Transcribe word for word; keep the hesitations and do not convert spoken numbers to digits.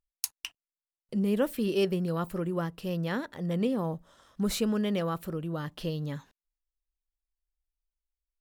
Nairobi ĩ thĩinĩ wa bũrũri wa Kenya na nĩyo mũciĩ mũnene wa bũrũri wa Kenya.